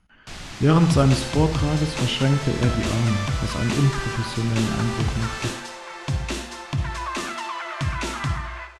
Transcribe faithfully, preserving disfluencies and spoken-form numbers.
Während seines Vortrages verschränkte er die Arme, was einen unprofessionellen Eindruck machte.